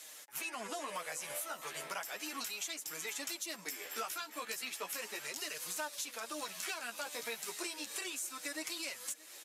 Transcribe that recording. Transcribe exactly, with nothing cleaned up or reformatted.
Vino în noul magazin Flanco din Bragadiru din șaisprezece decembrie. La Flanco găsești oferte de nerefuzat și cadouri garantate pentru primii trei sute de clienți.